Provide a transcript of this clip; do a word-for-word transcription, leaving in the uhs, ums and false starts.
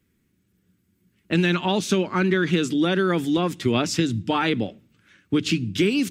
And then also under his letter of love to us, his Bible, which he gave